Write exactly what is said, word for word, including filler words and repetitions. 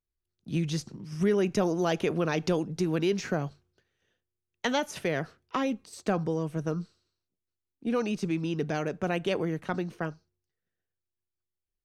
You just really don't like it when I don't do an intro. And that's fair. I stumble over them. You don't need to be mean about it, but I get where you're coming from.